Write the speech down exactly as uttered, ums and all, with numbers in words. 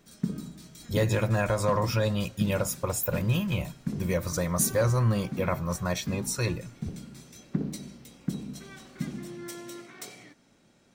Ядерное разоружение и нераспространение — две взаимосвязанные и равнозначные цели.